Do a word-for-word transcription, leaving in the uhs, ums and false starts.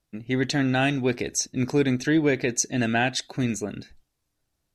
He returned nine wickets, including three wickets in a match Queensland.